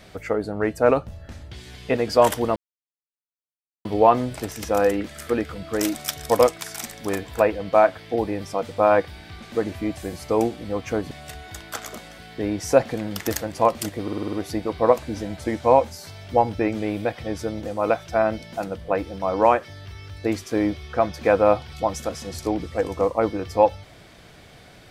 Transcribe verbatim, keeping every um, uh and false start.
a chosen retailer. In example number one, this is a fully complete product with plate and back already inside the bag, ready for you to install in your chosen. The second different type you could receive your product is in two parts, one being the mechanism in my left hand and the plate in my right. These two come together. Once that's installed, the plate will go over the top